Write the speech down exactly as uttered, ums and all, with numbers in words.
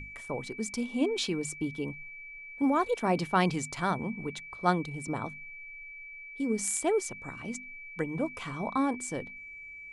thought it was to him she was speaking, and while he tried to find his tongue, which clung to his mouth, he was so surprised, Brindle Cow answered.